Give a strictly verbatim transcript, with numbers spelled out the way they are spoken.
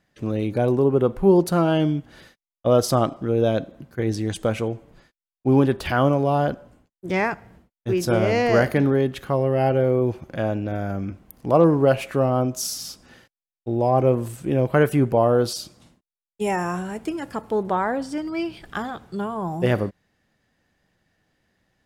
You got a little bit of pool time. Oh, that's not really that crazy or special. We went to town a lot. Yeah, it's we did. Uh, Breckenridge, Colorado, and um, a lot of restaurants, a lot of, you know, quite a few bars. Yeah, I think a couple bars, didn't we? I don't know. They have a